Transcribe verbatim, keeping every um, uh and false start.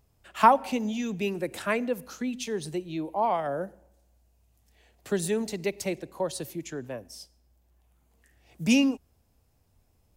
How can you, being the kind of creatures that you are, presume to dictate the course of future events? Being